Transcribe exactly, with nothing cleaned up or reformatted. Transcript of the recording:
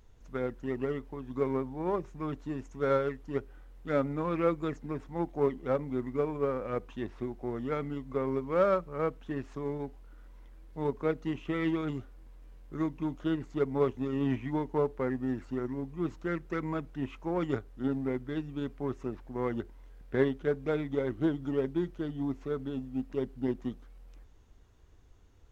Pēc reikus galvos nosisvērti, jām noragas nosmuko, jām ir galvā apsisuko, jām ir galvā apsisuk. O kad išėjo rūkių kirsti, можно iš juoko parvisi, rūkius kertama piškoja, in abedvi pusės kloja. Peikia dalgia, hei grabikė, jūs abedvi taip netik.